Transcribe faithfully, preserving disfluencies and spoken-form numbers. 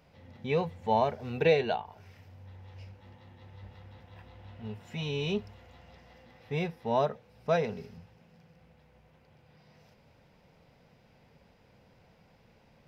U for umbrella. V, V for violin.